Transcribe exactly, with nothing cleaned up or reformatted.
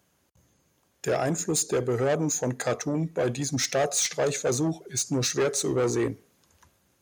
Der Einfluss der Behörden von Khartum bei diesem Staatsstreichversuch ist nur schwer zu übersehen.